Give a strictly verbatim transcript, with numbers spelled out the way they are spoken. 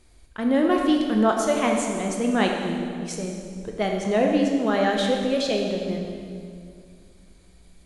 I know my feet are not so handsome as they might be, he said, but that is no reason why I should be ashamed of them.